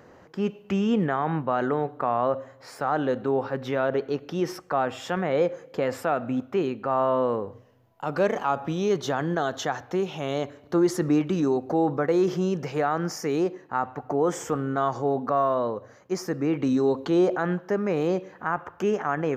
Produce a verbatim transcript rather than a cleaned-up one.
कि टी नाम वालों का साल दो हज़ार इक्कीस का समय कैसा बीतेगा। अगर आप ये जानना चाहते हैं तो इस वीडियो को बड़े ही ध्यान से आपको सुनना होगा। इस वीडियो के अंत में आपके आने